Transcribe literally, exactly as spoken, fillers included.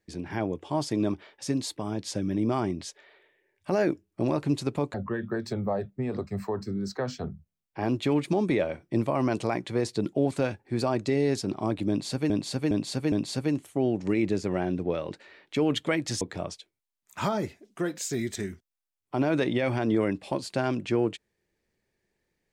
and how we're passing them has inspired so many minds. Hello, and welcome to the podcast. Great, great to invite me. Looking forward to the discussion. And George Monbiot, environmental activist and author whose ideas and arguments have, have, have, have enthralled readers around the world. George, great to see you on the podcast. Hi, great to see you too. I know that, Johan, you're in Potsdam. George,